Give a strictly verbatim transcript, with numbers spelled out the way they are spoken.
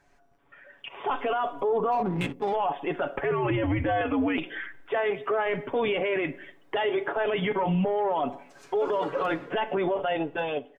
Suck it up, Bulldogs. You've lost. It's a penalty every day of the week. James Graham, pull your head in. David Clemmer, you're a moron. Bulldogs got exactly what they deserved.